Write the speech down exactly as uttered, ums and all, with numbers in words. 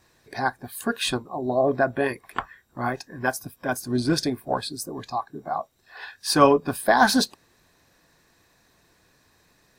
impact the friction along that bank, right? And that's the, that's the resisting forces that we're talking about. So the fastest